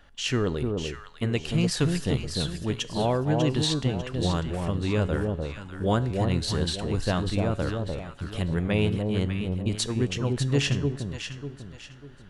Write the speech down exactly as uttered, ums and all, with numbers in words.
Surely, Surely, in the case of things which are really distinct one from the other, one can exist without the other, and can remain in its original condition.